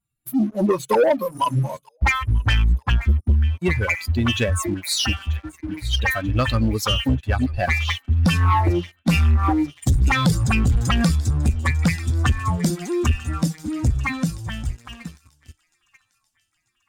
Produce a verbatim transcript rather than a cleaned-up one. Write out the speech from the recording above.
Om det står Mama. Ihr hört den Jazz-Moves-Shoot mit Stefanie Lottermoser und Jan Persch.